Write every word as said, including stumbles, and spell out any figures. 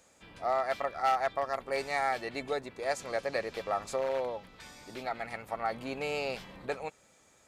uh, Apple, uh, Apple CarPlay-nya. Jadi gue G P S ngeliatnya dari tip langsung. Jadi nggak main handphone lagi nih. Dan